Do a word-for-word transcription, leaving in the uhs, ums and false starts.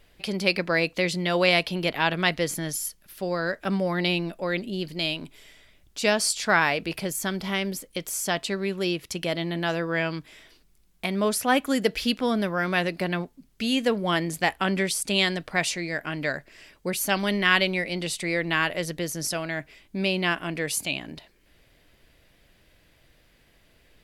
can take a break. There's no way I can get out of my business for a morning or an evening. Just try, because sometimes it's such a relief to get in another room. And most likely the people in the room are going to be the ones that understand the pressure you're under, where someone not in your industry or not as a business owner may not understand.